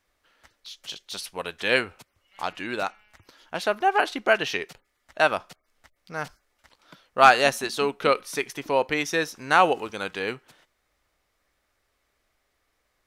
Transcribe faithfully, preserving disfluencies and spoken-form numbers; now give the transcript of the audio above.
It's just, just what I do. I do that. Actually, I've never actually bred a sheep. Ever. Nah. Right, yes, it's all cooked, sixty-four pieces. Now what we're going to do...